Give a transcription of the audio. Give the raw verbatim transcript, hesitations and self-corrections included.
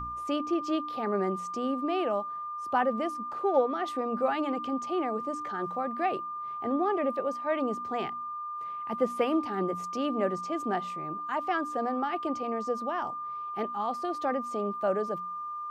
C T G cameraman Steve Madel spotted this cool mushroom growing in a container with his Concord grape and wondered if it was hurting his plant. At the same time that Steve noticed his mushroom, I found some in my containers as well, and also started seeing photos of